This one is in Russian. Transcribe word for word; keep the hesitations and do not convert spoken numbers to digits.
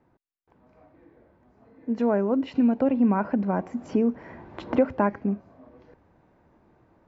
джой лодочный мотор ямаха двадцать сил четырехтактный